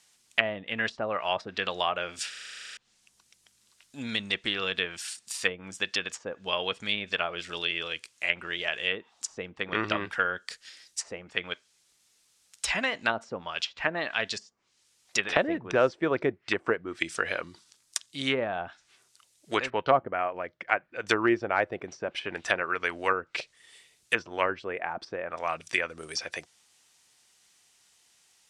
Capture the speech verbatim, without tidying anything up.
And Interstellar also did a lot of manipulative things that didn't sit well with me, that I was really like angry at it. Same thing with mm-hmm. Dunkirk. Same thing with Tenet, not so much. Tenet, I just didn't Tenet think was... does feel like a different movie for him. Yeah. Which it... we'll talk about. Like I, the reason I think Inception and Tenet really work is largely absent in a lot of the other movies I think